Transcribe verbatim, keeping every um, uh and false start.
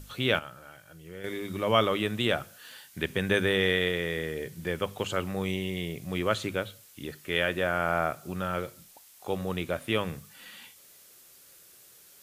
a nivel global hoy en día depende de, de dos cosas muy, muy básicas, y es que haya una comunicación